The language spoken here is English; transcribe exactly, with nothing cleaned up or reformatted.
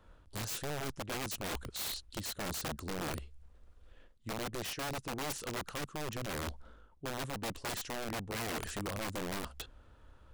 You share with the gods, Marcus, Giscard said gloomily. You may be sure that the wreath of a conquering general will never be placed around your brow if you honor the lot.